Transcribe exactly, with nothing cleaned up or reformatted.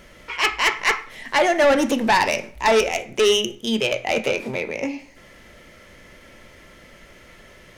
I don't know anything about it. I, I they eat it, I think, maybe.